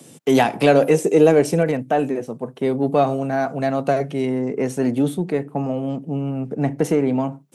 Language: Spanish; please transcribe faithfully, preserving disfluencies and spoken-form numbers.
Ya, claro, es, es la versión oriental de eso, porque ocupa una, una nota que es el yuzu, que es como un- un- una especie de limón.